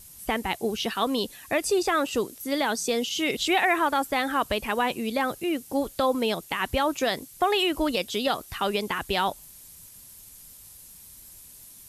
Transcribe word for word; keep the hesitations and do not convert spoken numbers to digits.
三百五十毫米。而气象署资料显示，十月二号到三号北台湾雨量预估都没有达标准，风力预估也只有桃园达标。